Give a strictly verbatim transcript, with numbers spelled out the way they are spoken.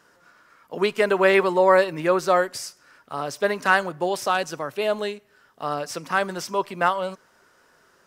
A weekend away with Laura in the Ozarks, uh, spending time with both sides of our family, uh, some time in the Smoky Mountains.